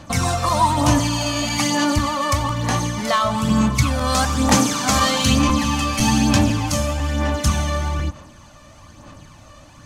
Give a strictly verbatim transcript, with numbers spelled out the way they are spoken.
Cô liêu lòng chợt thấy